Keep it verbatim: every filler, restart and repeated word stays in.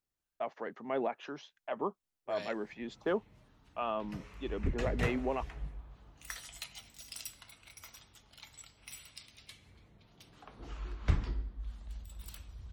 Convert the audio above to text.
stuff right from my lectures ever. Right. Um, I refuse to, um, you know, because I may want to.